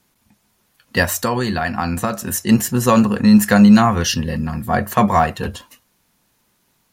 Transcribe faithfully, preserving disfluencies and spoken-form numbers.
Der Storyline-Ansatz ist insbesondere in den skandinavischen Ländern weit verbreitet.